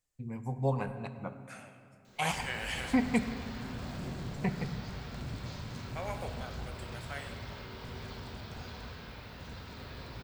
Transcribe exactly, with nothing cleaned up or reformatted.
เป็นพวกพวกนั้นนะแบบแอะ เออเพราะว่าผมอะปกติไม่ค่อย